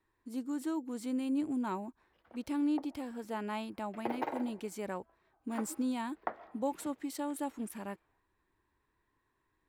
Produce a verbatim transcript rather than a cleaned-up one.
जिगुजौ गुजिनैनि उनाव बिथांनि दिथाहोजानाय दावबायनायफोरनि गेजेराव मोनस्निया बक्स अफिसाव जाफुंसाराखै।